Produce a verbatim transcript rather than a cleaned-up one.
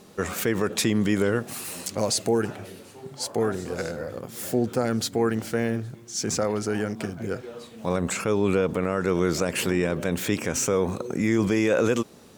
Your favorite team be there? Oh, Sporting. Sporting, yeah. Full-time Sporting fan since I was a young kid, yeah. Well, I'm told uh, Bernardo is actually uh, Benfica, so you'll be a little